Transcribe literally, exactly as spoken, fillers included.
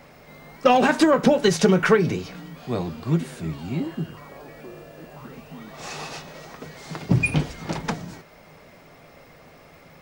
I'll have to report this to Macready. Well, good for you.